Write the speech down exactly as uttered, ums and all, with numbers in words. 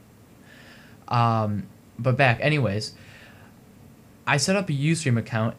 Um, but back, anyways, I set up a Ustream account